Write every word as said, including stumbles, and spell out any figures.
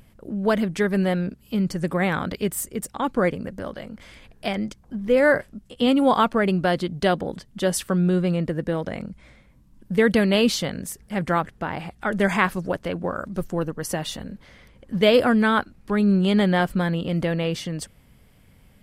what have driven them into the ground. It's it's operating the building. And their annual operating budget doubled just from moving into the building. Their donations have dropped by, or they're half of what they were before the recession. They are not bringing in enough money in donations.